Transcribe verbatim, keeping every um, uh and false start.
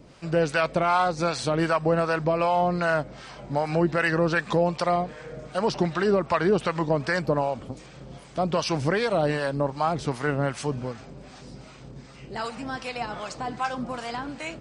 Desde atrás, salida buena del balón, muy peligrosa en contra. Hemos cumplido el partido, estoy muy contento, ¿no? Tanto a sufrir, es normal sufrir en el fútbol. La última que le hago, ¿está el parón por delante?